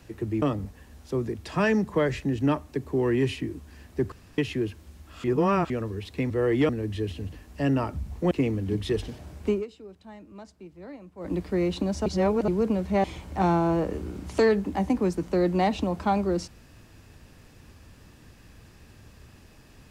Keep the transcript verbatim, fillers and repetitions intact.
It could be young. So the time question is not the core issue. The issue is how the universe came very young into existence and not when it came into existence. The issue of time must be very important to creationists. You wouldn't have had uh, third, I think it was the third National Congress